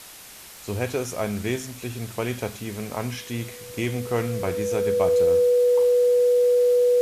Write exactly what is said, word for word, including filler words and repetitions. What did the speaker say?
So hätte es einen wesentlichen qualitativen Anstieg geben können bei dieser Debatte.